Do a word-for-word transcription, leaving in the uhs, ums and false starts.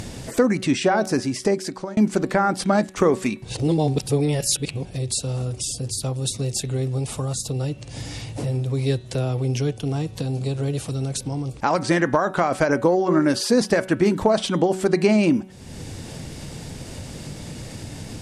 thirty-two shots as he stakes a claim for the Conn Smythe Trophy. It's, uh, it's, it's obviously it's a great win for us tonight, and we get uh, we enjoy tonight and get ready for the next moment. Alexander Barkov had a goal and an assist after being questionable for the game.